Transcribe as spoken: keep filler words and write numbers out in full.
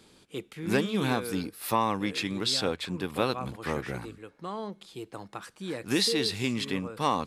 Then you have the far-reaching research and development program. This is hinged in part